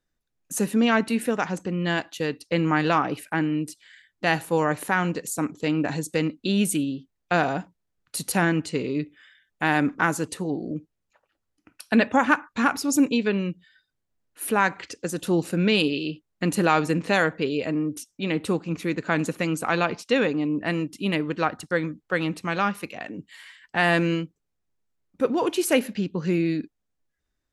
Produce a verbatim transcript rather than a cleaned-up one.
So for me, I do feel that has been nurtured in my life, and therefore I found it something that has been easier to turn to um, as a tool. And it perhaps, perhaps wasn't even flagged as a tool for me until I was in therapy and, you know, talking through the kinds of things that I liked doing and, and you know, would like to bring bring into my life again. Um, but what would you say for people who